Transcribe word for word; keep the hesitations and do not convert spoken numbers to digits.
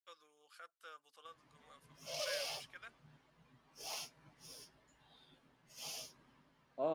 وخدت بطولات جم- في الجمهورية مش كده؟ اه